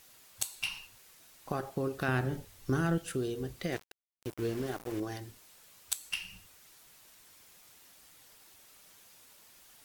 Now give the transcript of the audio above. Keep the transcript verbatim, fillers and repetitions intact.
Koth pol kare maro chwe matek e dwe me abung'wen.